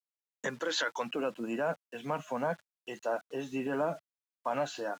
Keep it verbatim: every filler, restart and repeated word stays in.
enpresa konturatu dira smartphoneak eta ez direla panazea.